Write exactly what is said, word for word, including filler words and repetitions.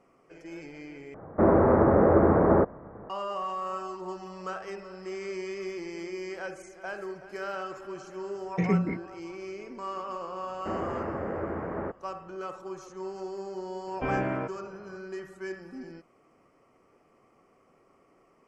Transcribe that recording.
اللهم إني أسألك خشوع الإيمان قبل خشوع الذل في النار